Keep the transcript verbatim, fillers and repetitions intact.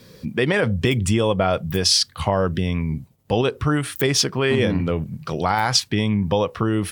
They made a big deal about this car being bulletproof, basically, mm-hmm. and the glass being bulletproof.